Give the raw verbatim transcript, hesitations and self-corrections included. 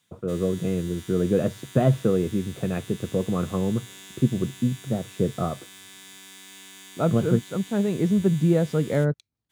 for those old games is really good, especially if you can connect it to Pokemon Home. People would eat that shit up. I'm, I'm, I'm trying to think, isn't the D S like era